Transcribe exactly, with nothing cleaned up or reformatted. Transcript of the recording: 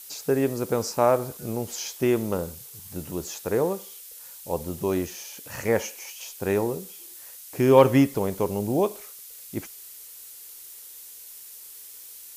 estaríamos a pensar num sistema de duas estrelas, ou de dois restos de estrelas, que orbitam em torno um do outro,